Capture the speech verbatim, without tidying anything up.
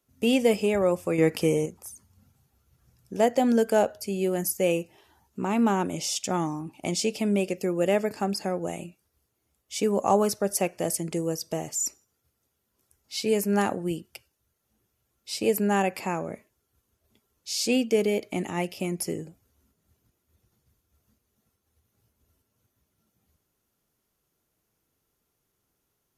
Be the hero for your kids. Let them look up to you and say, my mom is strong and she can make it through whatever comes her way. She will always protect us and do what's best. She is not weak. She is not a coward. She did it and I can too.